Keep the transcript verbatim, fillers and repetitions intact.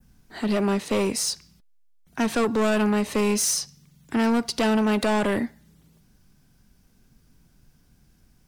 had hit my face. I felt blood on my face, and I looked down at my daughter.